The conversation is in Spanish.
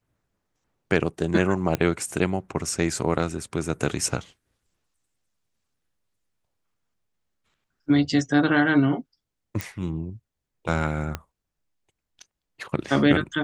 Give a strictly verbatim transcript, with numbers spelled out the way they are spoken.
pero tener un mareo extremo por seis horas después de aterrizar. Mecha está rara, ¿no? Ujú. Ah, híjole, A ver, no, otra